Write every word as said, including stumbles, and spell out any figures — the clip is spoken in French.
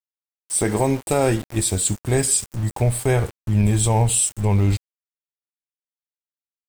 Sa grande taille et sa souplesse lui confèrent une aisance dans le jeu.